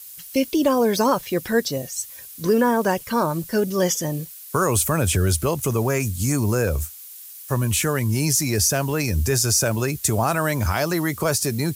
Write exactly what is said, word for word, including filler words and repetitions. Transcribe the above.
fifty dollars off your purchase. Blue Nile dot com, code LISTEN. Burrow's furniture is built for the way you live. From ensuring easy assembly and disassembly to honoring highly requested new